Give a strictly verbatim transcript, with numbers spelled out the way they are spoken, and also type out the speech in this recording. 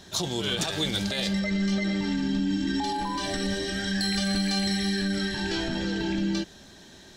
커브를 네. 하고 있는데